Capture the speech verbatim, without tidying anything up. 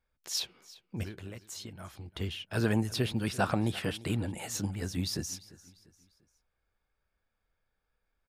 Mit Plätzchen auf dem Tisch. Also wenn Sie zwischendurch Sachen nicht verstehen, dann essen wir Süßes.